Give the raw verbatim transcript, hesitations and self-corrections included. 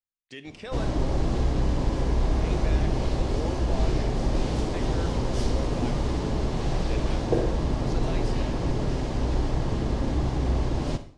Didn't kill it. Came back. Four five. Stinger. Four five. It was a nice hit.